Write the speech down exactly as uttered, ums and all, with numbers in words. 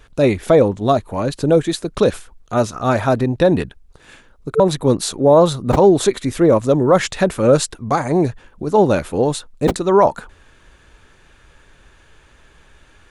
They failed likewise to notice the cliff, as I had intended. The consequence was the whole sixty-three of them rushed headfirst, bang, with all their force, into the rock.